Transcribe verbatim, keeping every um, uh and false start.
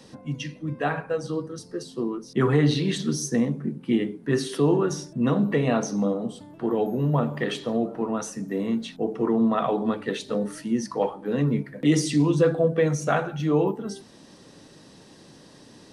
e de cuidar das outras pessoas. Eu registro sempre que pessoas não têm as mãos por alguma questão, ou por um acidente, ou por uma, alguma questão física, orgânica. Esse uso é compensado de outras